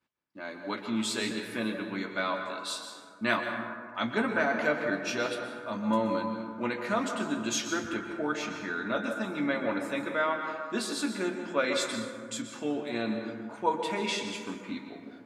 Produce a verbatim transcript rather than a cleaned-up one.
Now, what can you say definitively about this? Now, I'm going to back up here just a moment. When it comes to the descriptive portion here, another thing you may want to think about, this is a good place to, to pull in quotations from people.